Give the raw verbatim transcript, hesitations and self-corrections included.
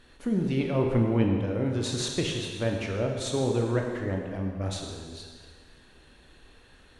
Through the open window, the suspicious venturer saw the recreant ambassadors.